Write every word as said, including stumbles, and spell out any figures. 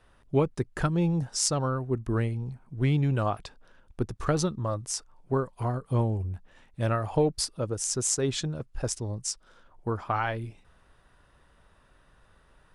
What the coming summer would bring, we knew not, but the present months were our own, and our hopes of a cessation of pestilence were high.